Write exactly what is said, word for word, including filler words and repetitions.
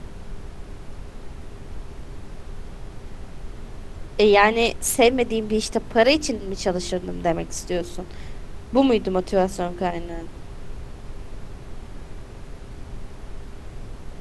E yani sevmediğim bir işte para için mi çalışırdım demek istiyorsun? Bu muydu motivasyon kaynağı?